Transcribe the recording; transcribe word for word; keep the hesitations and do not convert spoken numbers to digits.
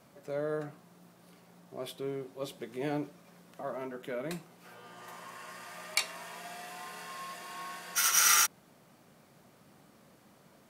There. Let's do. Let's begin our undercutting.